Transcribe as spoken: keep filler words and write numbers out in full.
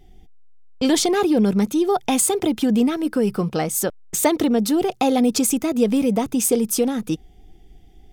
Lo scenario normativo è sempre più dinamico e complesso. Sempre maggiore è la necessità di avere dati selezionati,